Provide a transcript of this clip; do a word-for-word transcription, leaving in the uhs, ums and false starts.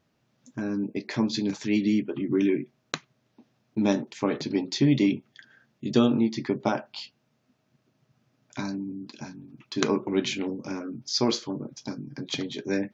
and it comes in a three D, but you really meant for it to be in two D, you don't need to go back and, and to the original um, source format and, and change it there.